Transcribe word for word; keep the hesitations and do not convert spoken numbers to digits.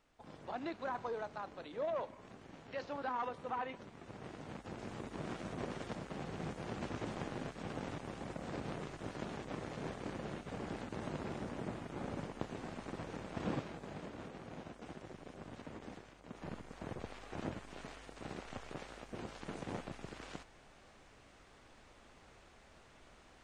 भन्ने कुराको एउटा तात्पर्य हो। त्यसो हुँदा अब स्वाभाविक